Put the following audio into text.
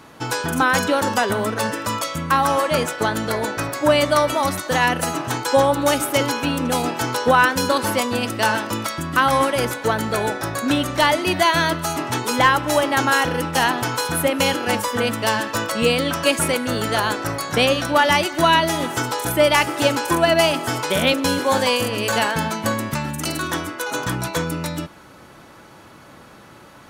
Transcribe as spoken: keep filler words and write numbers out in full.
mayor valor. Ahora es cuando puedo mostrar cómo es el vino cuando se añeja. Ahora es cuando mi calidad, la buena marca, se me refleja. Y el que se mida de igual a igual será quien pruebe de mi bodega.